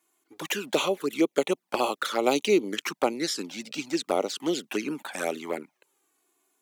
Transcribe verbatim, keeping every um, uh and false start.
بہٕ چھُس دہو ؤرۍیو پٮ۪ٹھٕ پاک حالانکہِ مےٚ چھُ پننہِ سنجیدگی ہٕنٛدِس بارس منٛز دوٚیِم خیال یِوان